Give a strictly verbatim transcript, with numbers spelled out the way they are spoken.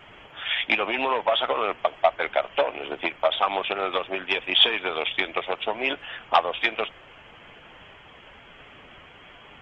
Y lo mismo nos pasa con el papel cartón, es decir, pasamos en el dos mil dieciséis de doscientos ocho mil a doscientos